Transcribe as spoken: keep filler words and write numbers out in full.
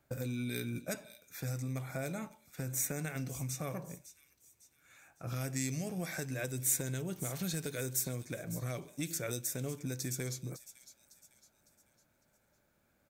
الاب في هذه المرحله في هذه السنه عنده خمسة وأربعين، غادي يمر واحد العدد السنوات ما عرفناش هذاك عدد السنوات العمر، ها اكس عدد السنوات التي سيصبح